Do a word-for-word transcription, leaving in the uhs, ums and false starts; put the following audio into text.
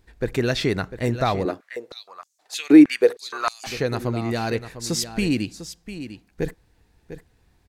perché la cena perché è in tavola. È in tavola. Sorridi per quella scena familiare, sospiri, sospiri per, per,